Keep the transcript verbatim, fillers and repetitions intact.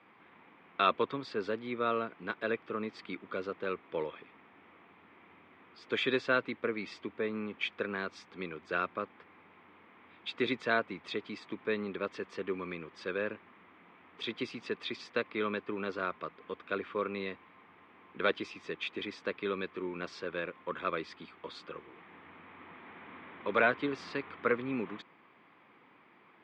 A potom se zadíval na elektronický ukazatel polohy. sto šedesátý první stupeň čtrnáct minut západ, čtyřicátý třetí stupeň dvacet sedm minut sever, tři tisíce tři sta kilometrů na západ od Kalifornie, dva tisíce čtyři sta kilometrů na sever od Havajských ostrovů. Obrátil se k prvnímu důsledku.